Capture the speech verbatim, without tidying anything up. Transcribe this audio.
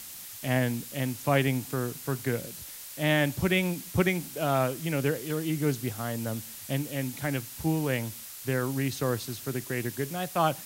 and and fighting for, for good, and putting putting uh, you know their, their egos behind them, and, and kind of pooling their resources for the greater good. And I thought,